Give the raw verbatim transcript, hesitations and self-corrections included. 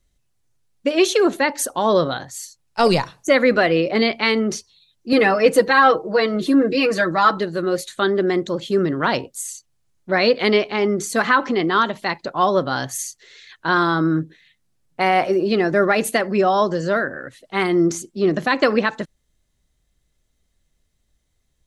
the issue affects all of us. Oh, yeah. It's everybody. And, it, and you know, it's about when human beings are robbed of the most fundamental human rights, right? And it, and so how can it not affect all of us? Um, uh, you know, the rights that we all deserve. And, you know, the fact that we have to